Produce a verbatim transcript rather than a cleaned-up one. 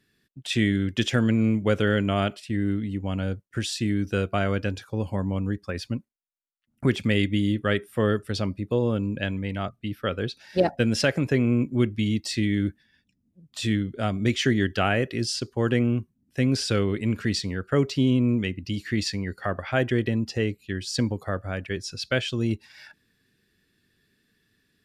to determine whether or not you, you want to pursue the bioidentical hormone replacement, which may be right for, for some people and, and may not be for others. Yeah. Then the second thing would be to to um, make sure your diet is supporting things. So increasing your protein, maybe decreasing your carbohydrate intake, your simple carbohydrates especially.